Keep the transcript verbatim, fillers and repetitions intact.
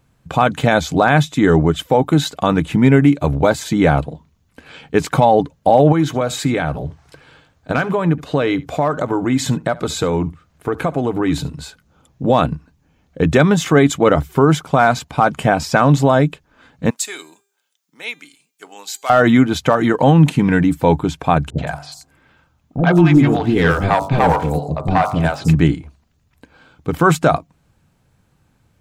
podcast last year which focused on the community of West Seattle. It's called Always West Seattle, and I'm going to play part of a recent episode for a couple of reasons. One, it demonstrates what a first-class podcast sounds like, and two, maybe it will inspire you to start your own community-focused podcast. I believe you will hear how powerful a podcast can be. But first up,